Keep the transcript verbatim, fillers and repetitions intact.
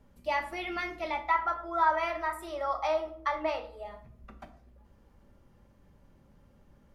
que afirman que la tapa pudo haber nacido en Almería.